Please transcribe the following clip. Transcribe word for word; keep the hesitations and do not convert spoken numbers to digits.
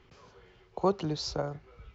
кот лиса